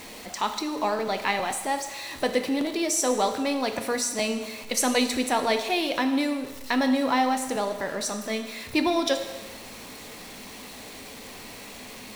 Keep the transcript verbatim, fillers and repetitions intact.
talk to are like iOS devs, but the community is so welcoming. Like the first thing, if somebody tweets out like, hey, I'm new, I'm a new iOS developer or something, people will just